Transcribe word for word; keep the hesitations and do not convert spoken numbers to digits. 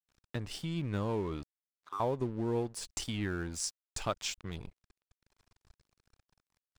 and he knows how the world's tears touched me.